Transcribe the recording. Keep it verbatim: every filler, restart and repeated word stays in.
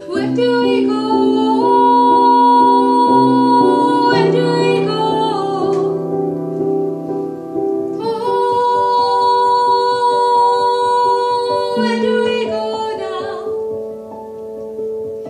Where do we go? Where do we go? Oh, where do we go now?